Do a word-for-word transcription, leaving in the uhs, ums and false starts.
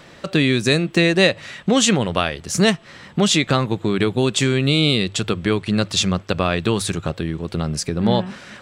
という前提で、もしもの場合ですね、もし韓国旅行中にちょっと病気になってしまった場合どうするかということなんですけども、うん、